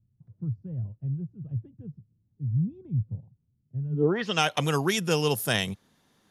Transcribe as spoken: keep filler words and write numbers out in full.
for sale. And this is, I think this is meaningful. And the reason I, I'm going to read the little thing.